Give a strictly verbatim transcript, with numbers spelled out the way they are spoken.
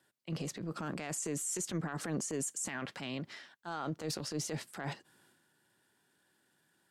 in case people can't guess, is system preferences, sound pane. Um, there's also diff pre-